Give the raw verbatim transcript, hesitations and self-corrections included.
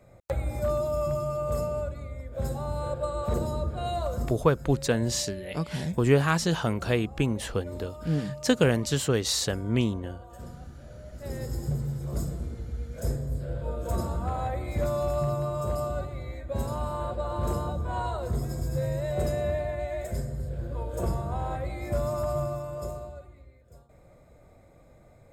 不会不真实哎、欸 okay. 我觉得他是很可以并存的。嗯，这个人之所以神秘呢，